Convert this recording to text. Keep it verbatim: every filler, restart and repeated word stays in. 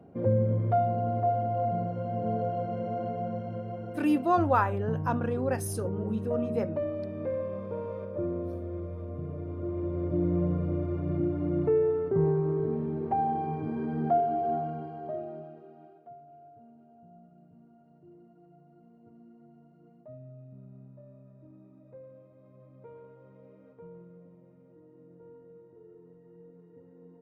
Frifol wael am ryw reswm wyddwn i ddim.